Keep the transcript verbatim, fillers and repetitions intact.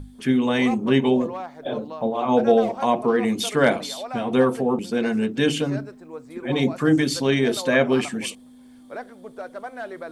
two-lane legal and allowable operating stress. Now, therefore, that in addition to any previously established restrictions